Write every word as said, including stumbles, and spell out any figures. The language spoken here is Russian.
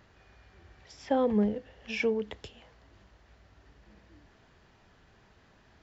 самые жуткие